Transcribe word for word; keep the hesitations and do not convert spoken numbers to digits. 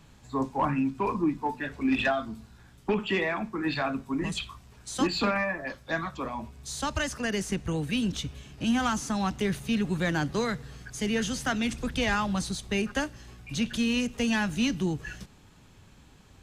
ocorre em todo e qualquer colegiado, porque é um colegiado político, só isso é, é natural. Só para esclarecer para o ouvinte, em relação a ter filho governador, seria justamente porque há uma suspeita de que tenha havido